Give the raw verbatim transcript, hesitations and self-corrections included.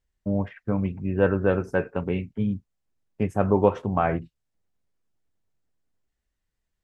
uns filmes de zero zero sete também, que quem sabe eu gosto mais.